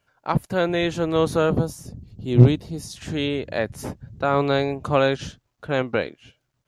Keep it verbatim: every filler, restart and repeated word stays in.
After National Service, he read history at Downing College, Cambridge.